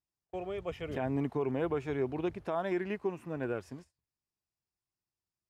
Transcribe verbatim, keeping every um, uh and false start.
korumayı başarıyor. Kendini korumaya başarıyor. Buradaki tane eriliği konusunda ne dersiniz?